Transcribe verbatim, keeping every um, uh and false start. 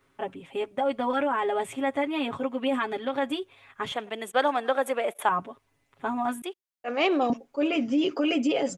عربي، فيبدأوا يدوروا على وسيلة تانية يخرجوا بيها عن اللغة دي، عشان بالنسبة لهم اللغة دي بقت صعبة. فاهمة قصدي؟ تمام، ما هو كل دي كل دي أسباب